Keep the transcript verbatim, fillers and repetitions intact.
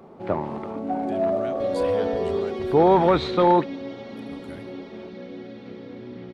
Pauvre saut.